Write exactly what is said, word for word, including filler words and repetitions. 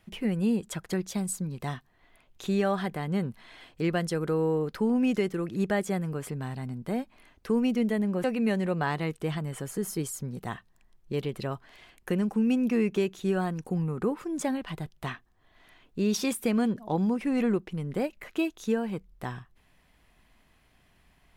표현이 적절치 않습니다. 기여하다는 일반적으로 도움이 되도록 이바지하는 것을 말하는데 도움이 된다는 것적인 면으로 말할 때 한해서 쓸 수 있습니다. 예를 들어 그는 국민교육에 기여한 공로로 훈장을 받았다. 이 시스템은 업무 효율을 높이는 데 크게 기여했다.